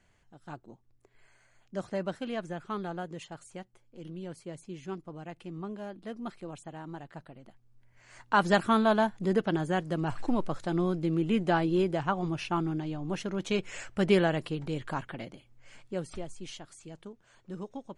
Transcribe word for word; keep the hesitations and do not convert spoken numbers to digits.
غاګو. د خدای بخیل افضل خان لالا د شخصیت علمی او سیاسي ژوند په اړه کې منګه لږ مخکې ورسره مرکه کړې ده. افضل خان لالا د په نظر د محکوم پښتنو د ملي داعیې د هغو مشرانو نه یو مشر چې په دې لاره کې ډیر کار کړی دی. یو سیاسي شخصیت د حقوقو